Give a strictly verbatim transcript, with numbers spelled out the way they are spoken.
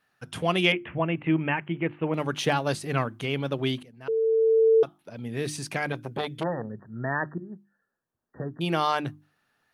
A twenty-eight twenty-two, Mackey gets the win over Chalice in our game of the week. And now, I mean, this is kind of the big game. It's Mackey taking on